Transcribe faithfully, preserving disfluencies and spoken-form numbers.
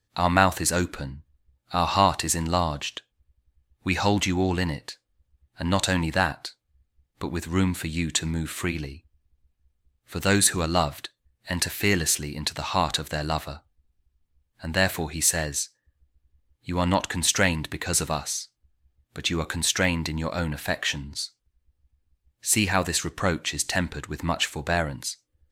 Our mouth is open, our heart is enlarged. We hold you all in it, and not only that, but with room for you to move freely. For those who are loved enter fearlessly into the heart of their lover. And therefore he says, you are not constrained because of us, but you are constrained in your own affections. See how this reproach is tempered with much forbearance,